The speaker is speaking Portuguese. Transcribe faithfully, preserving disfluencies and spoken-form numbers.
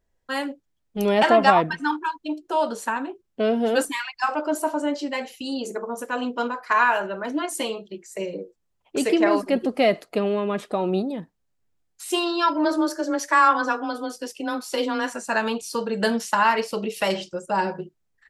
É, Não é a é tua legal, mas vibe. não para o tempo todo, sabe? Tipo Aham. assim, é legal para quando você tá fazendo atividade física, para quando você tá limpando a casa, mas não é sempre que você, que E você que quer música tu ouvir. quer? Tu quer uma mais calminha? Sim, algumas músicas mais calmas, algumas músicas que não sejam necessariamente sobre dançar e sobre festa, sabe?